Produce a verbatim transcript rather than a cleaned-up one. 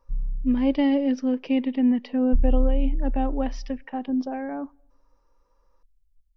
Maida is located in the toe of Italy, about west of Catanzaro.